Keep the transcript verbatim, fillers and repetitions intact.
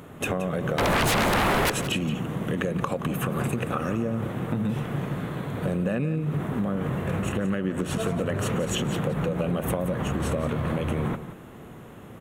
guitar I got S G, again copy from I think Aria. Mm-hmm. And then my maybe this is in the next questions, but uh, then my father actually started making